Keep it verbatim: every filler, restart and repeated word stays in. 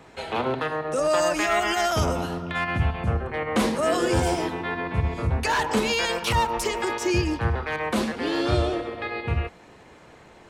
Oh, your love, oh yeah, got me in captivity.